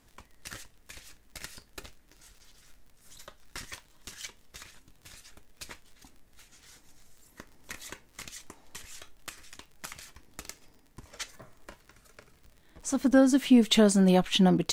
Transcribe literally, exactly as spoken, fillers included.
So for those of you who've chosen the option number